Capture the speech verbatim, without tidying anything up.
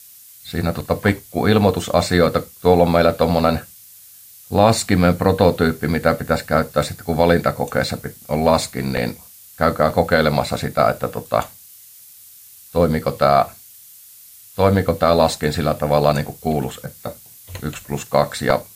Siinä tota pikku ilmoitusasioita. Tuolla on meillä tommonen laskimen prototyyppi, mitä pitäisi käyttää sitten kun valintakokeessa on laskin, niin käykää kokeilemassa sitä, että tota, toimiko tämä toimiko tää laskin sillä tavalla niin kuin kuuluisi, että yksi plus kaksi ja